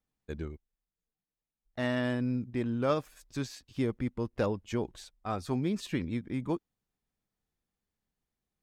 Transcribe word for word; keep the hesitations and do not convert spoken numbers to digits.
They do. And they love to hear people tell jokes. Uh, so mainstream, you, you go